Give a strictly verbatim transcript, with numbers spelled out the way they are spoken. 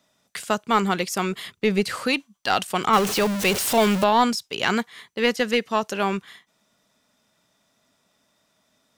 för att man har liksom blivit skyddad från allt jobbigt från barnsben. Det vet jag vi pratade om